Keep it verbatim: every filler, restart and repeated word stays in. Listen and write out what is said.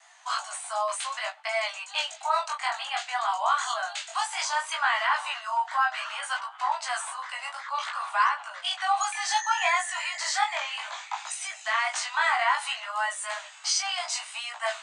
pôr do sol sobre a pele enquanto caminha pela orla? Você já se maravilhou com a beleza do Pão de Açúcar e do Corcovado? Então você já conhece o Rio de Janeiro. Cidade maravilhosa, cheia de vida.